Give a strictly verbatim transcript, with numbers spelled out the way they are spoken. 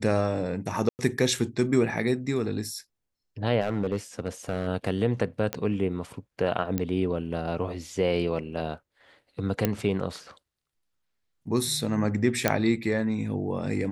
انت انت حضرت الكشف الطبي والحاجات دي ولا لسه؟ لا يا عم لسه، بس انا كلمتك بقى تقول لي المفروض اعمل ايه ولا اروح ازاي ولا المكان فين اصلا. بص انا ما اكدبش عليك، يعني هو هي